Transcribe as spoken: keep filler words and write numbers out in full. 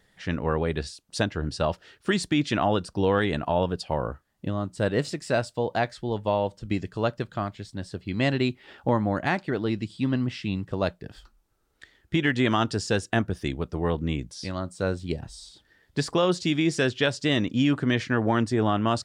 or a way to center himself. Free speech in all its glory and all of its horror. Elon said, if successful, X will evolve to be the collective consciousness of humanity, or more accurately, the human-machine collective. Peter Diamandis says, empathy, what the world needs. Elon says, yes. Disclosed T V says, just in, E U Commissioner warns Elon Musk,